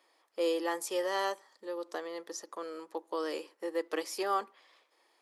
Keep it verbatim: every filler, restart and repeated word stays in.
eh, la ansiedad, luego también empecé con un poco de, de depresión